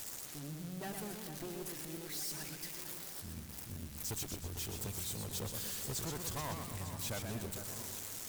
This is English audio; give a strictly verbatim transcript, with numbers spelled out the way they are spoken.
will never leave your sight. Such a good word, Sheila. Thank you so much. So let's go to Tom in Chattanooga.